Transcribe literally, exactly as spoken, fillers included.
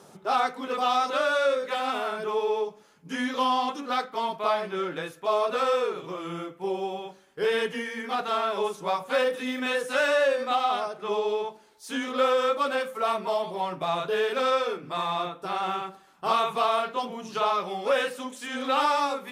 à coups de barre de guindeau. Durant toute la campagne, ne laisse pas de repos. Et du matin au soir, fait trimer ses matelots. Sur le bonnet flamand, branle-bas dès le matin. Avale ton bout de jarron et souque sur la vie.